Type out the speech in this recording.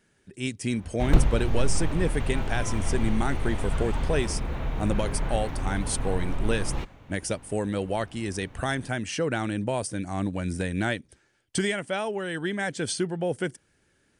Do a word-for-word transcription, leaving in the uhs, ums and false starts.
eighteen points, but it was significant, passing Sidney Moncrief for fourth place on the Bucks' all-time scoring list. Next up for Milwaukee is a primetime showdown in Boston on Wednesday night. To the N F L, where a rematch of Super Bowl fifty